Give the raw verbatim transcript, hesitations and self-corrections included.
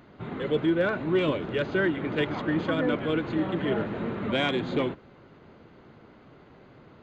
It will do that? Really? Yes, sir. You can take a screenshot and upload it to your computer. That is so